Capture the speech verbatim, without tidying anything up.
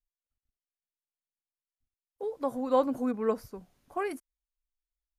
어? 나 거기, 나는 거기 몰랐어. 커리,